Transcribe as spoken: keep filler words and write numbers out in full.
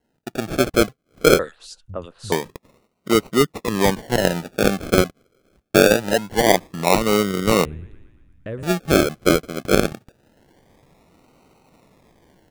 It consisted first of a sword, with this in one hand, and said, "There had dropped mine own nose." Every head fell to the bed.